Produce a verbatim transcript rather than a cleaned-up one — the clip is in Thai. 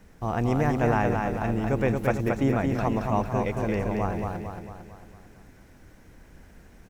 อ๋ออันนี้ไม่อันตรายอันนี้ก็เป็น facility ใหม่ที่เข้ามาพร้อมเครื่องเอ็กซเรย์เมื่อวาน